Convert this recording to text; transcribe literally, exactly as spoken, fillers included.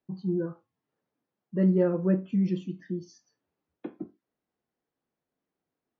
continua. Dahlia, vois-tu, je suis triste.